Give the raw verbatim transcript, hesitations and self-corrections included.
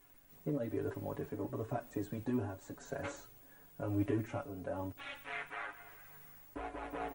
It may be a little more difficult, but the fact is we do have success and we do track them down.